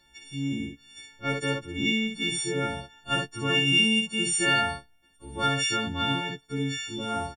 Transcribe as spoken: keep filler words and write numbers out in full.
И отопритеся, отворитеся, ваша мать пришла.